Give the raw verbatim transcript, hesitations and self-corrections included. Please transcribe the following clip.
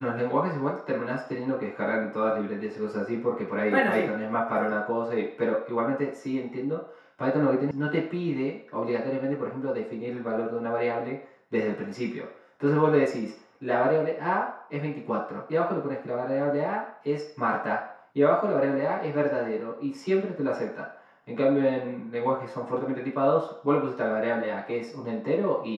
Los lenguajes igual te terminás teniendo que descargar en todas las librerías y cosas así, porque por ahí bueno, Python sí. es más para una cosa, y, pero igualmente sí entiendo. Python lo que tiene, no te pide obligatoriamente, por ejemplo, definir el valor de una variable desde el principio. Entonces vos le decís, la variable A es veinticuatro, y abajo le pones que la variable A es Marta, y abajo la variable A es verdadero, y siempre te lo acepta. En cambio, en lenguajes que son fuertemente tipados, vos le pusiste la variable A, que es un entero, y